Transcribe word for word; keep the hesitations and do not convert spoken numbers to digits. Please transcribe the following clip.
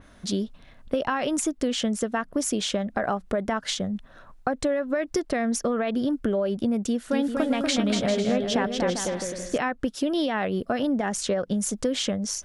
G. They are institutions of acquisition or of production, or to revert to terms already employed in a different, different connection in earlier chapters, they are pecuniary or industrial institutions.